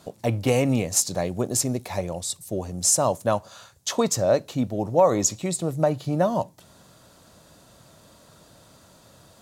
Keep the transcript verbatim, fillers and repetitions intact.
again yesterday, witnessing the chaos for himself. Now, Twitter keyboard warriors accused him of making up